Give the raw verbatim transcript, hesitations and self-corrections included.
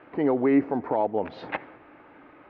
away from problems.